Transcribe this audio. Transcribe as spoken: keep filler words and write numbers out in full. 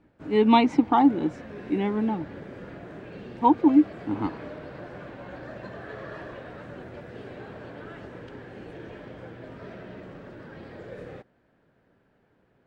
It might surprise us. You never know. Hopefully. Uh-huh.